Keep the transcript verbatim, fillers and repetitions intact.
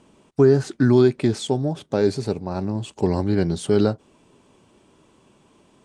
Pues lo de que somos países hermanos, Colombia y Venezuela,